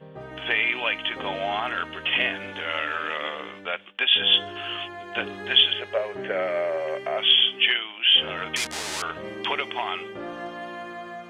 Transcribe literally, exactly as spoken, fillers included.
they like to go on or pretend or, uh, that this is that this is about uh, us Jews or the people who were put upon